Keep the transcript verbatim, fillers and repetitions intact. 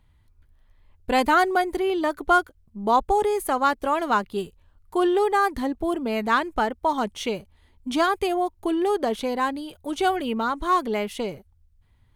પ્રધાનમંત્રી લગભગ બપોરે સવા ત્રણ વાગ્યે કુલ્લુના ધલપુર મેદાન પર પહોંચશે, જ્યાં તેઓ કુલ્લુ દશેરાની ઉજવણીમાં ભાગ લેશે.